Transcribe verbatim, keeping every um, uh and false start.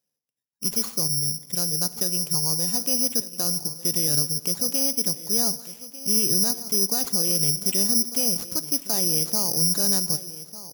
잊을 수 없는 그런 음악적인 경험을 하게 해줬던 곡들을 여러분께 소개해드렸고요. 이 음악들과 저희의 멘트를 함께 스포티파이에서 온전한 버